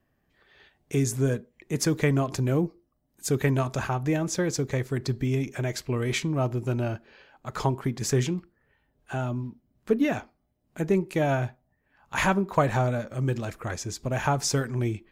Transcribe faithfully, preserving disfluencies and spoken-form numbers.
is that it's okay not to know. It's okay not to have the answer. It's okay for it to be an exploration rather than a, a concrete decision. Um, but yeah, I think uh, I haven't quite had a, a midlife crisis, but I have certainly